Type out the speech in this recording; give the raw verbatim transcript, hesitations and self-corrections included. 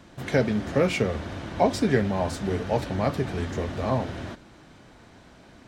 Cabin pressure, oxygen mask will automatically drop down.